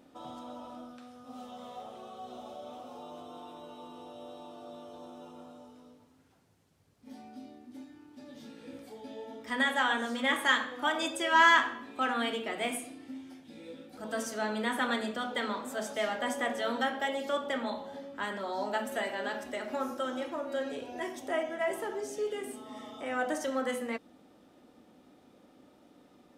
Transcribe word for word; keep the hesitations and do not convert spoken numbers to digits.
金沢の皆さん、こんにちは。コロンエリカです。今年は皆様にとっても、そして私たち音楽家にとってもあの音楽祭がなくて本当に本当に泣きたいぐらい寂しいです。えー、私もですね